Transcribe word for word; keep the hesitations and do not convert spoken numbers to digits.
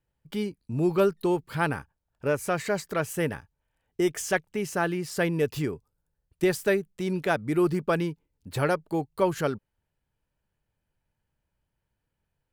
कि मुगल तोपखाना र सशस्त्र सेना एक शक्तिशाली सैन्य थियो, त्यस्तै तिनका विरोधी पनि झडपको कौशल